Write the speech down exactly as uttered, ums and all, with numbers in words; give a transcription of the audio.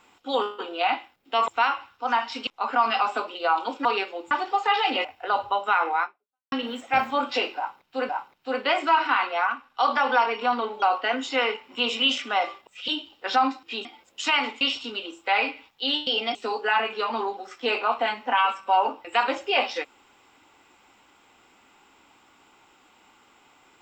Wspólnie do ponad trzydziestu ochrony osób milionów województwa wyposażenie lobbowała ministra Dworczyka, który, który bez wahania oddał dla regionu Ludotem, przywieźliśmy z Chin rząd PiS sprzęt wieści milistej i inny cud dla regionu lubuskiego ten transport zabezpieczył.